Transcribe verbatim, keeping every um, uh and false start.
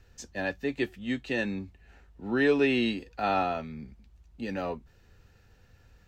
And I think if you can really, um, you know,